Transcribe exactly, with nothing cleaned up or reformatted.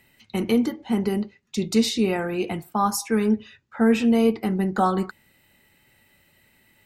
an independent judiciary and fostering Persianate and Bengali